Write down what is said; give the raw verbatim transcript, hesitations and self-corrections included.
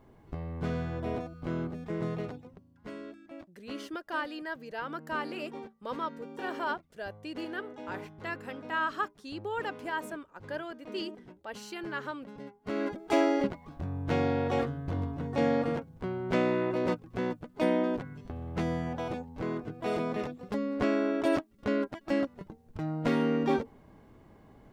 ग्रीष्मकालीनविरामकाले मम पुत्रः प्रतिदिनं अष्ट घण्टाः कीबोर्ड् अभ्यासम् अकरोदिति पश्यन् अहं